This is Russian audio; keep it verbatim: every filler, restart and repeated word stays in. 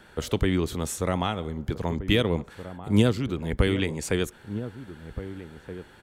Что появилось у нас с Романовым и Петром Первым? Неожиданное появление советского...